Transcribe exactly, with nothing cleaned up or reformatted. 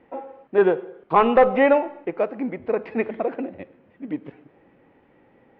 නේද? කණ්ඩක් ගේනවා, එක අතකින් බිත්තරක් කියන එක නරක නෑ. බිත්තර